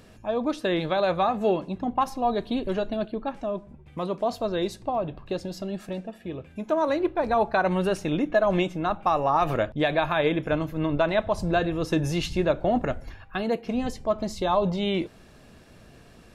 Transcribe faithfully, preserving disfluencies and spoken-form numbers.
Aí eu gostei, vai levar? Vou. Então passa logo aqui, eu já tenho aqui o cartão. Mas eu posso fazer isso? Pode, porque assim você não enfrenta a fila. Então, além de pegar o cara, vamos dizer assim, literalmente na palavra e agarrar ele para não, não dar nem a possibilidade de você desistir da compra, ainda cria esse potencial de